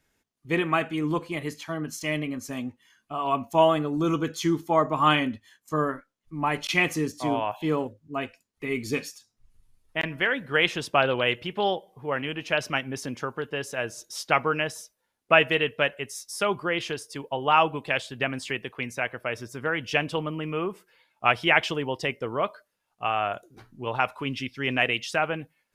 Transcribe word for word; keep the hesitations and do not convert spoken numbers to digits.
Vidit might be looking at his tournament standing and saying, oh, I'm falling a little bit too far behind for my chances to oh. feel like they exist. And very gracious, by the way. People who are new to chess might misinterpret this as stubbornness by Vidit, but it's so gracious to allow Gukesh to demonstrate the queen sacrifice. It's a very gentlemanly move. Uh, he actually will take the rook. Uh, we'll have queen g three and knight h seven.